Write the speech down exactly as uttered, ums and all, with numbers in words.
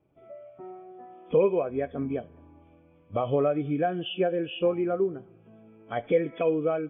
Todo había cambiado. Bajo la vigilancia del sol y la luna, aquel caudal